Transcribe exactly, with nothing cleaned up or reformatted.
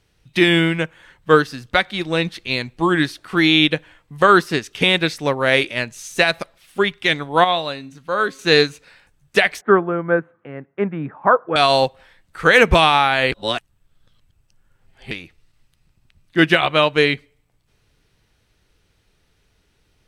Dune versus Becky Lynch and Brutus Creed versus Candice LeRae and Seth freaking Rollins versus Dexter Lumis and Indy Hartwell, created by Hey. Good job, L B.